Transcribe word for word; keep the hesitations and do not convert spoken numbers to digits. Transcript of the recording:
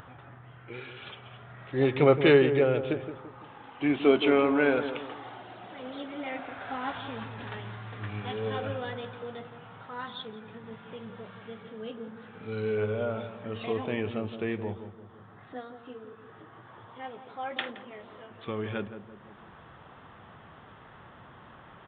You're gonna come up here, you're gonna t do so at your own risk. And even there's a caution sign. That's yeah. probably why they told us caution, because this thing just wiggles. Yeah, this whole thing is unstable. So if you have a party in here, so. So we had